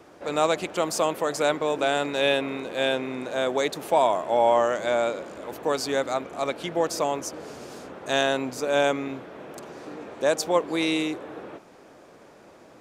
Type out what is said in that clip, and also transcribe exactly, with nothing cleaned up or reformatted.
Another kick drum sound, for example, than in, in uh, Way Too Far, or uh, of course you have other keyboard sounds, and um, that's what we